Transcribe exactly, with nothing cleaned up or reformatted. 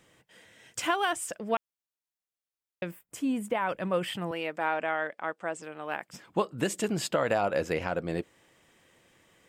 Tell us what have teased out emotionally about our, our president-elect. Well, this didn't start out as a how to manipulate